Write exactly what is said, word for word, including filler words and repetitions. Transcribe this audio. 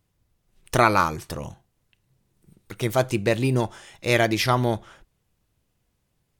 tra l'altro, perché infatti Berlino era, diciamo,